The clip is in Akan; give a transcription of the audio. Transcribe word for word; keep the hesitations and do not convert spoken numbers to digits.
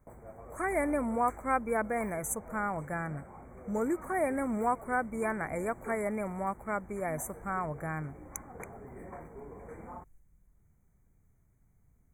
Kwaeɛ ne mmoa korabea bɛn na ɛso paa wɔ Ghana? Mmoli kwaeɛ ne mmoa korabea na ɛyɛ kwaeɛ ne mmoa korabea a ɛso paa wɔ Ghana.